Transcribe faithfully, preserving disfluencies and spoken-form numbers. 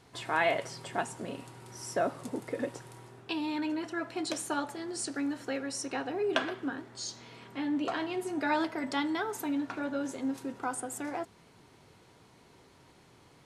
Try it. Trust me. So good. And I'm going to throw a pinch of salt in just to bring the flavors together. You don't need much. And the onions and garlic are done now, so I'm going to throw those in the food processor.